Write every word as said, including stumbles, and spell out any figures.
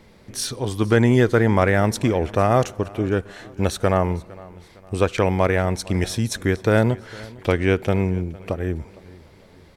Ozdobený je tady mariánský oltář, protože dneska nám začal mariánský měsíc, květen, takže ten tady